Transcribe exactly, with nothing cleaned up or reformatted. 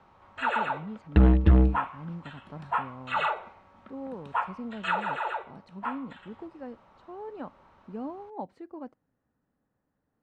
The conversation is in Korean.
사실 많이 잡는 게 아닌 것 같더라고요. 또 제 생각에는 어, 저긴 물고기가 전혀 영 없을 것 같아요.